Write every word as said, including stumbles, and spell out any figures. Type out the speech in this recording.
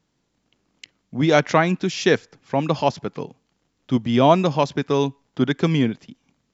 We are trying to shift from the hospital to beyond the hospital to the community.